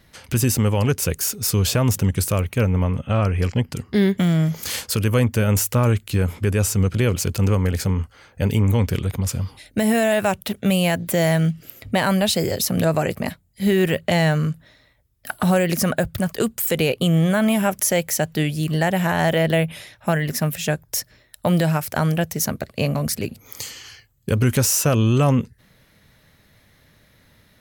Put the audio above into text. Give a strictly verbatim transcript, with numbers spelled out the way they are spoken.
Precis som med vanligt sex så känns det mycket starkare när man är helt nykter. Mm. Mm. Så det var inte en stark B D S M-upplevelse utan det var mer liksom en ingång till det kan man säga. Men hur har det varit med, med andra tjejer som du har varit med? Hur um, har du liksom öppnat upp för det innan ni har haft sex att du gillar det här eller har du liksom försökt om du har haft andra till exempel engångsligg? Jag brukar sällan